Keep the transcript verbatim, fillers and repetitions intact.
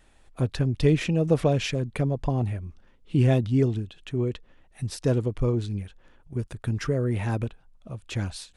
A temptation of the flesh had come upon him. He had yielded to it instead of opposing it with the contrary habit of chastity.